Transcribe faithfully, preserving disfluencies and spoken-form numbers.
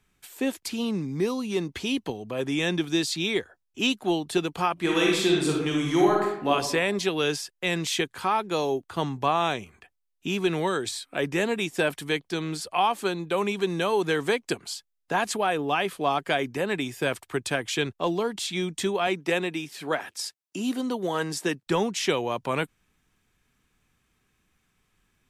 fifteen million people by the end of this year, equal to the populations of New York, Los Angeles, and Chicago combined. Even worse, identity theft victims often don't even know they're victims. That's why LifeLock Identity Theft Protection alerts you to identity threats, even the ones that don't show up on a